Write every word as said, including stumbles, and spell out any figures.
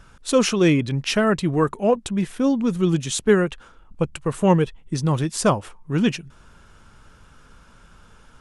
Social aid and charity work ought to be filled with religious spirit, but to perform it is not itself religion.